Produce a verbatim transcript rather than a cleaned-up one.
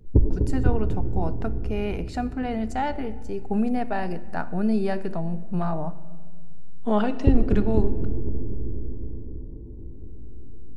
구체적으로 적고 어떻게 액션 플랜을 짜야 될지 고민해봐야겠다. 오늘 이야기 너무 고마워. 어, 하여튼 그리고